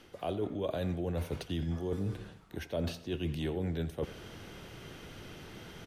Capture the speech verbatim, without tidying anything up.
alle Ureinwohner vertrieben wurden, gestand die Regierung den Ver